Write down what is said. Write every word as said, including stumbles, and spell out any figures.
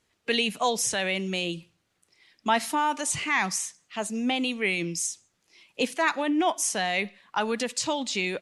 believe also in me. My Father's house has many rooms. If that were not so, I would have told you